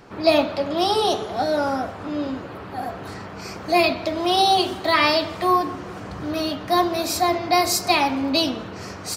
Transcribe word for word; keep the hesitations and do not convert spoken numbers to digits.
Let me uh, uh, let me try to make a misunderstanding.